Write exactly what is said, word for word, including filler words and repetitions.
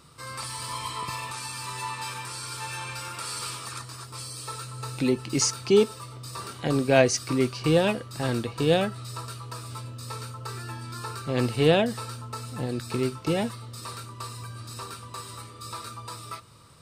Click skip, and guys click here and here and here and click there.